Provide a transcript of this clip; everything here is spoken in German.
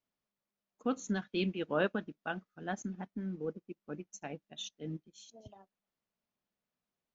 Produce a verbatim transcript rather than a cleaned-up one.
Kurz nachdem die Räuber die Bank verlassen hatten, wurde die Polizei verständigt.